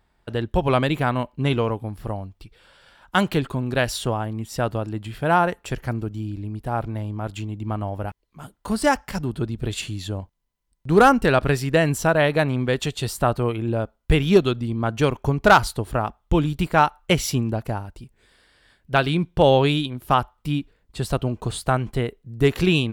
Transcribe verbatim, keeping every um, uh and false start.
del popolo americano nei loro confronti. Anche il Congresso ha iniziato a legiferare, cercando di limitarne i margini di manovra. Ma cos'è accaduto di preciso? Durante la presidenza Reagan invece c'è stato il periodo di maggior contrasto fra politica e sindacati. Da lì in poi, infatti, c'è stato un costante declino